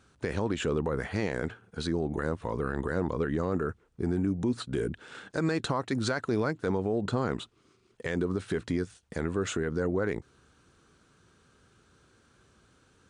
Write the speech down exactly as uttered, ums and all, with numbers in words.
They held each other by the hand, as the old grandfather and grandmother yonder in the new booths did, and they talked exactly like them of old times, and of the fiftieth anniversary of their wedding.